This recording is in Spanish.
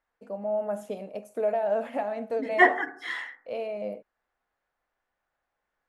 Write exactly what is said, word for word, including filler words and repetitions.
como más bien exploradora, aventurera. Eh,